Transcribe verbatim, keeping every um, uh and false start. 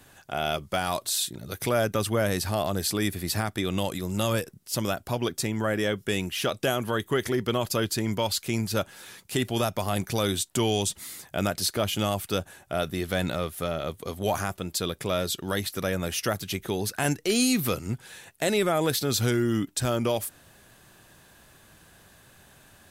uh, about, you know, Leclerc does wear his heart on his sleeve. If he's happy or not, you'll know it. Some of that public team radio being shut down very quickly. Binotto, team boss, keen to keep all that behind closed doors. And that discussion after uh, the event of, uh, of of what happened to Leclerc's race today and those strategy calls. And even any of our listeners who turned off